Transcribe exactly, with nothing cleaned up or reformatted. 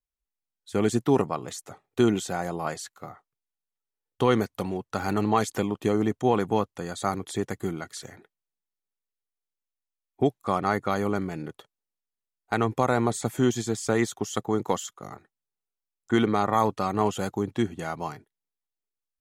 Se olisi turvallista, tylsää ja laiskaa. Toimettomuutta hän on maistellut jo yli puoli vuotta ja saanut siitä kylläkseen. Hukkaan aika ei ole mennyt. Hän on paremmassa fyysisessä iskussa kuin koskaan. Kylmää rautaa nousee kuin tyhjää vain.